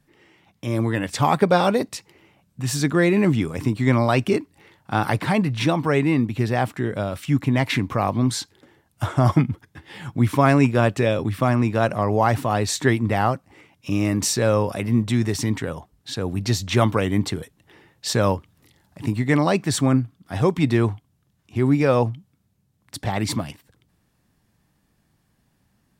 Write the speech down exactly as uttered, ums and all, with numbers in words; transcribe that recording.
and we're going to talk about it. This is a great interview. I think you're going to like it. Uh, I kind of jump right in because after a few connection problems, um, we finally got uh, we finally got our Wi-Fi straightened out, and so I didn't do this intro. So we just jump right into it. So I think you're going to like this one. I hope you do. Here we go. It's Patty Smyth.